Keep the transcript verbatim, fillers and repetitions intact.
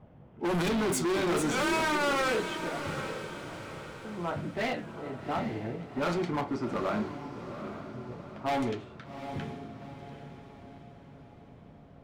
Um Himmels Willen, das ist... Daniel? Ja, ich mach das jetzt allein. Hau mich.